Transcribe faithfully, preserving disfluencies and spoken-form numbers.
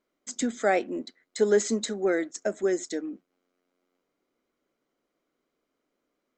He is too frightened to listen to words of wisdom.